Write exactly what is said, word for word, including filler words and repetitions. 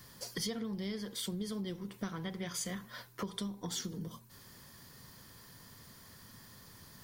Irlandaises sont mises en déroute par un adversaire pourtant en sous-nombre.